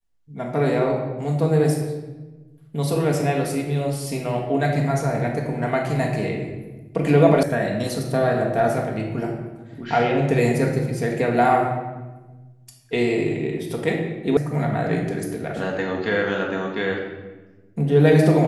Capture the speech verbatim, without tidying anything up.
Me han parodiado un montón de veces. No solo la escena de los simios, sino una que es más adelante con una máquina que... Porque luego aparece, en eso estaba adelantada esa película. Había Ush. una inteligencia artificial que hablaba. Eh, ¿esto qué? Igual es como la madre interestelar. La tengo que ver, me la tengo que ver. Yo la he visto como